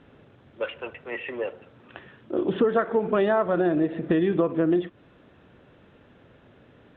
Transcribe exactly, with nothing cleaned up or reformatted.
bastante conhecimento. O senhor já acompanhava, né, nesse período, obviamente,